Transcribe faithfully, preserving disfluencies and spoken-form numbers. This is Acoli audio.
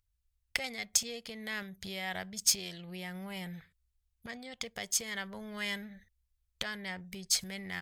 Kenya tye ki nam pyerabicel wiye angwen ma nyuto pi acene abongwen toni abic me nam.